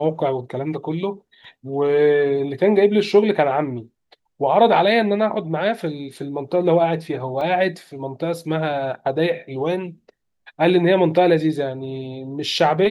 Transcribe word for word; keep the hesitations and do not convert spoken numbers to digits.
الموقع والكلام ده كله. واللي كان جايب لي الشغل كان عمي، وعرض عليا ان انا اقعد معاه في ال- في المنطقه اللي هو قاعد فيها. هو قاعد في منطقه اسمها حدائق حلوان. قال لي ان هي منطقه لذيذه، يعني مش شعبيه